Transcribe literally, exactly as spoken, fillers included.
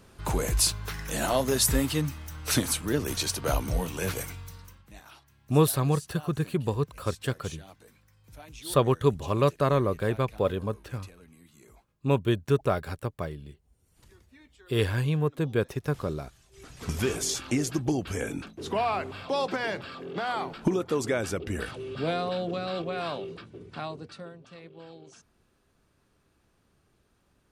quits. And all this thinking, it's really just about more living. मो सामर्थ्य को देखि बहुत खर्च करी सबठो भल तार लगाइबा परे मध्य मो विद्युत आघात पाइली एहा ही मते व्यथित कला This is the bullpen. Squad, bullpen, now. Who let those guys up here? Well, well, well. How the turntables.